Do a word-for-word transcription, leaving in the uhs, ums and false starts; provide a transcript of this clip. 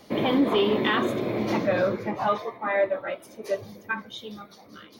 Kenzie asked Echo to help acquire the rights to the Takashima coal mine.